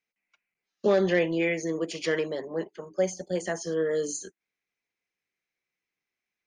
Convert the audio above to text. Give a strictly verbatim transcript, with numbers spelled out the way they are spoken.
wandering years in which a journeyman went from place to place as his